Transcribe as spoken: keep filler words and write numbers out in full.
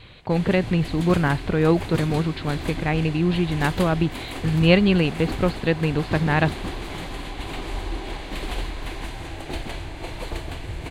Konkrétny súbor nástrojov, ktoré môžu členské krajiny využiť na to, aby zmiernili bezprostredný dosah nárastu.